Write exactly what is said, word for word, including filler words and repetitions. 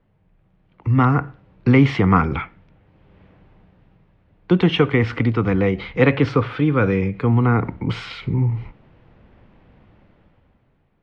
Ma lei si ammala. Tutto ciò che è scritto da lei era che soffriva di come una